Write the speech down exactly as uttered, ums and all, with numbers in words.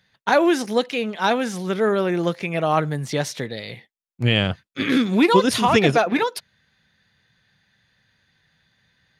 I was looking. I was literally looking at Ottomans yesterday. Yeah, we don't well, talk about. Is, we don't.